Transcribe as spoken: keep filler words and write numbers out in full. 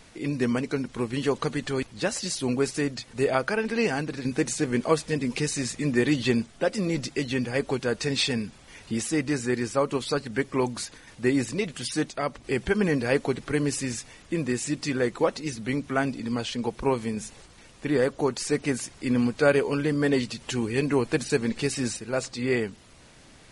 In the Manicaland provincial capital, Justice Songwe said there are currently one hundred thirty-seven outstanding cases in the region that need urgent High Court attention. He said as a result of such backlogs, there is need to set up a permanent High Court premises in the city like what is being planned in Masvingo province. Three High Court circuits in Mutare only managed to handle thirty-seven cases last year.